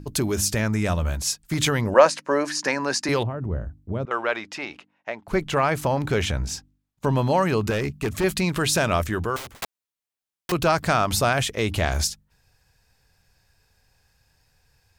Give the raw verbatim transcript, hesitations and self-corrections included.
to withstand the elements, featuring rust-proof stainless steel hardware, weather-ready teak, and quick-dry foam cushions. For Memorial Day, get fifteen percent off your Burrow dot com slash ACAST.